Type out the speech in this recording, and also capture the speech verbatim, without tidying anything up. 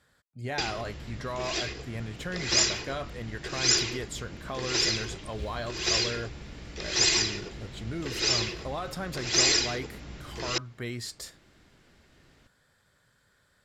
yeah, like you draw at the end of the turn, you draw back up, and you're trying to get certain colors, and there's a wild color that you, that you move. Um, a lot of times I don't like card-based